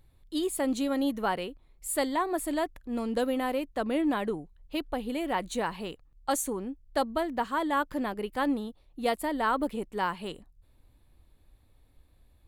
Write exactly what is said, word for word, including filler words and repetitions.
ईसंजीवनी द्वारे सल्लामसलत नोंदविणारे तमिळनाडू हे पहिले राज्य आहे, असून तब्बल दहा लाख नागरिकांनी याचा लाभ घेतला आहे.